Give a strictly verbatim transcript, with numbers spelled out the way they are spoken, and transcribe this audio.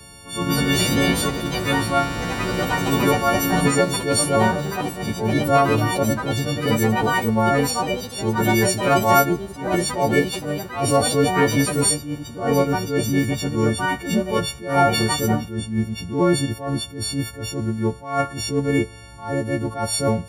Área da educação.